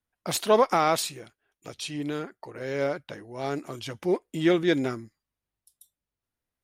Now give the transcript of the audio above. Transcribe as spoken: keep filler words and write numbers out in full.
Es troba a Àsia: la Xina, Corea, Taiwan, el Japó i el Vietnam.